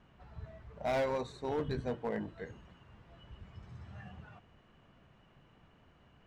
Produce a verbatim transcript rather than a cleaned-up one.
I was so dissapointed.